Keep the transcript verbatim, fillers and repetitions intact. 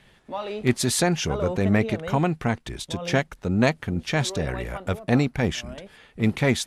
It's essential Hello, that they make it me? common practice to Molly? check the neck and chest area of any patient in case